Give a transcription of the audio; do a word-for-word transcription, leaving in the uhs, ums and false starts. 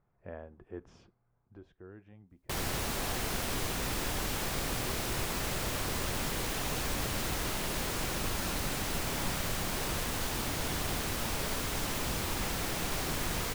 And it's discouraging because